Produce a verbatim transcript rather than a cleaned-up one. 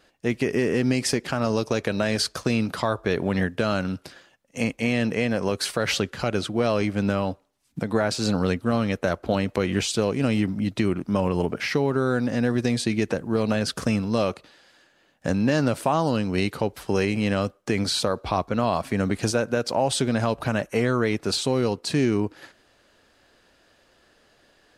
It it, it makes it kind of look like a nice clean carpet when you're done, and, and and it looks freshly cut as well, even though the grass isn't really growing at that point. But you're still, you know, you you do it, mow it a little bit shorter and, and everything, so you get that real nice clean look. And then the following week, hopefully, you know, things start popping off, you know, because that that's also going to help kind of aerate the soil too.